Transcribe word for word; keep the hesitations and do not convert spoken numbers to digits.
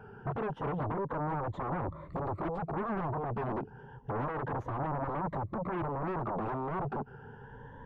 டெம்பரேச்சரை எவ்வளவு கம்மியாக வச்சாலும் இந்த ஃப்ரிட்ஜ் கூலிங் ஆக மாட்டேங்குது. உள்ள இருக்கிற சாமானெல்லாம் கெட்டு போயிடும் போது எனக்கு பயமா இருக்கு.